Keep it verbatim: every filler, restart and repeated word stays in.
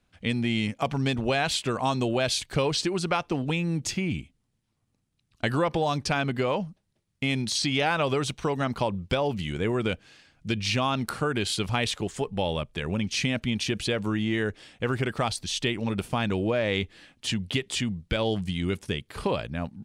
in the upper Midwest or on the West Coast. It was about the wing tee. I grew up a long time ago in Seattle. There was a program called Bellevue. They were the the John Curtis of high school football up there, winning championships every year. Every kid across the state wanted to find a way to get to Bellevue if they could. Now,